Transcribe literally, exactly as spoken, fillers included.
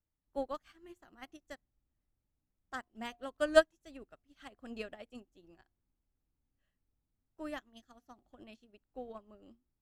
กูก็แค่ไม่สามารถที่จะตัดแม็กแล้วก็เลือกที่จะอยู่กับพี่ไทยคนเดียวได้จริงๆอ่ะกูอยากมีเขาสองคนในชีวิตกูอะมึง